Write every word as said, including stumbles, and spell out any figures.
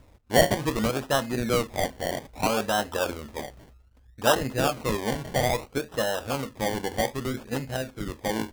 Welcome to the Motorcycle Universe podcast, powered by Guardian Talk. Guardian Talk for one small spit-style helmet cover to help reduce impact through the color